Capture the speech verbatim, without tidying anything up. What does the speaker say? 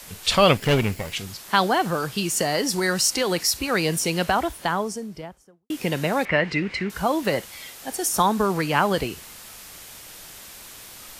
a ton of COVID infections. However, he says we're still experiencing about a thousand deaths a week in America due to COVID. That's a somber reality.